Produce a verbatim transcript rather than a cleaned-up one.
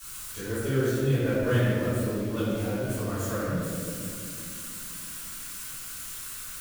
Sure, if there is any of that brandy left, will you let me have it for my friend?